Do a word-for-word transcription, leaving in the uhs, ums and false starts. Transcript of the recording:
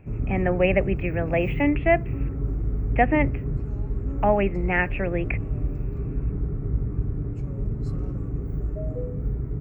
and the way that we do relationships doesn't always naturally